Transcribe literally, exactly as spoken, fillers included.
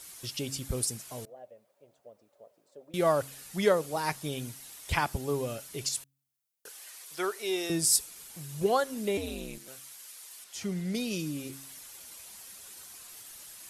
is J T Poston's eleventh in twenty twenty. So we are we are lacking Kapalua experience. There is one name to me